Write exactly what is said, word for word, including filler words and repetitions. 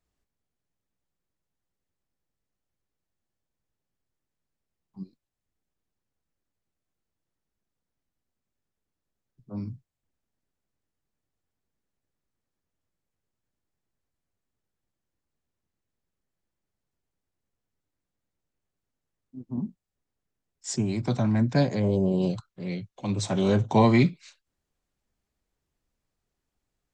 Mm. Ujú. Sí, totalmente. Eh, eh, cuando salió el COVID,